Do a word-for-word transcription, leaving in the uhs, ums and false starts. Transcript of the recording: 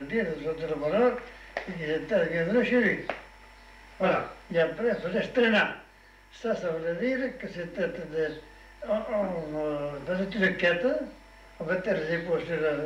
Dire sotto la parola, quindi sentare che andrà a uscire. Voilà, e après, il fallait strenare. Ça, ça voulait dire que c'était des... On faisait une quête, on mettait les épaules sur la...